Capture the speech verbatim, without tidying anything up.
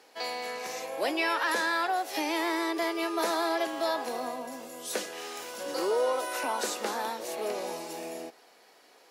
When you're out of hand and your muddy bubbles roll across my floor.